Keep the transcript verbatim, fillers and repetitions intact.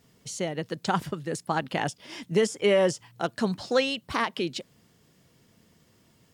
said at the top of this podcast, this is a complete package.